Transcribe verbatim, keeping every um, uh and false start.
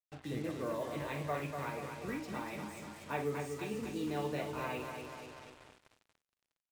being a girl, and I have already cried three times. I wrote a scathing email that I